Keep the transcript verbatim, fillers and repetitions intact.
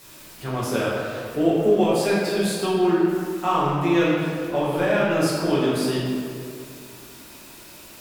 kan man säga. Och oavsett hur stor andel av världens koldioxid